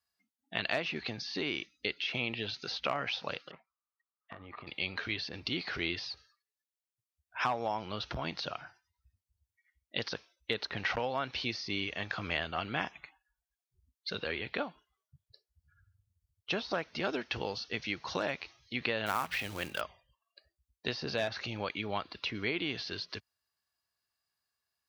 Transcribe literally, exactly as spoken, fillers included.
And as you can see, it changes the stars slightly. And you can increase and decrease how long those points are. It's a it's Control on P C and Command on Mac. So there you go. Just like the other tools, if you click, you get an option window. This is asking what you want the two radiuses to be.